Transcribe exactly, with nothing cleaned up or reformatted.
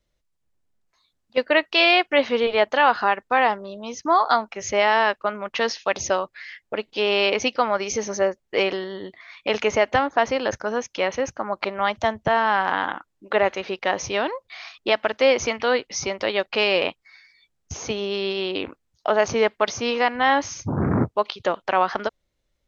Yo creo que preferiría trabajar para mí mismo, aunque sea con mucho esfuerzo, porque sí, como dices, o sea, el, el que sea tan fácil las cosas que haces, como que no hay tanta gratificación. Y aparte siento, siento yo que si, o sea, si de por sí ganas poquito trabajando,